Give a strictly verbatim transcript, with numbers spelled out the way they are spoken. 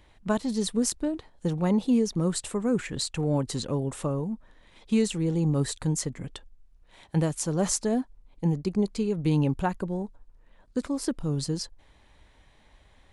But it is whispered that when he is most ferocious towards his old foe, he is really most considerate, and that Celesta, in the dignity of being implacable, little supposes